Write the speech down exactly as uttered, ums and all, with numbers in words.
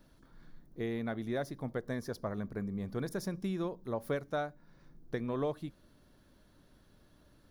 en habilidades y competencias para el emprendimiento. En este sentido, la oferta tecnológica